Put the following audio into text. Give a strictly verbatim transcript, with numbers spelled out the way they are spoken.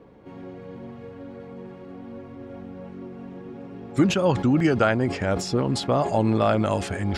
Wünsche auch du dir deine Kerze und zwar online auf eng